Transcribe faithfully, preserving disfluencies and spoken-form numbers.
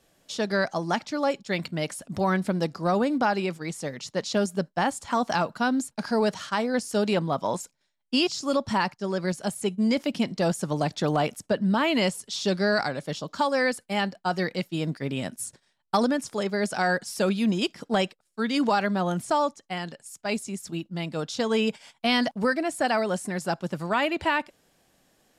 Sugar electrolyte drink mix born from the growing body of research that shows the best health outcomes occur with higher sodium levels. Each little pack delivers a significant dose of electrolytes, but minus sugar, artificial colors, and other iffy ingredients. Element's flavors are so unique, like fruity watermelon salt and spicy sweet mango chili. And we're going to set our listeners up with a variety pack